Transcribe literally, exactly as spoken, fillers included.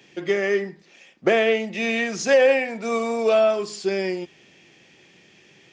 Bem dizendo ao Senhor.